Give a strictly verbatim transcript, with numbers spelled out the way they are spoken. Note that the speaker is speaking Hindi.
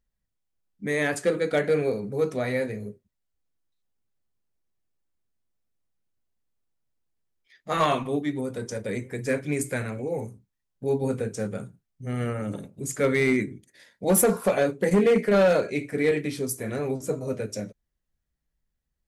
मैं आजकल का कार्टून वो बहुत वाहियात है वो। हाँ वो भी बहुत अच्छा था, एक जापानीज था ना वो वो बहुत अच्छा था। हाँ उसका भी वो सब फ- पहले का एक रियलिटी शोज थे ना, वो सब बहुत अच्छा था।